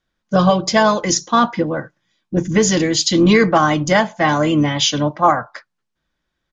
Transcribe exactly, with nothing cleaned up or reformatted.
The hotel is popular with visitors to nearby Death Valley National Park.